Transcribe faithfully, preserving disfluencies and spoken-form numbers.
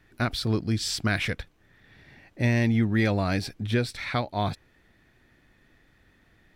absolutely smash it. And you realize just how awesome